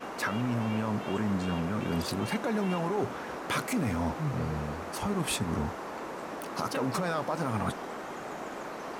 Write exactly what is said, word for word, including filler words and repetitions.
장미혁명, 오렌지혁명 이런 식으로 색깔혁명으로 바뀌네요. 음. 서유럽식으로. 아까 우크라이나가 빠져나가는 거죠.